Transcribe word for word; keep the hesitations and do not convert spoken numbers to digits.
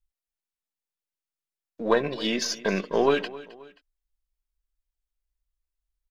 When he's an old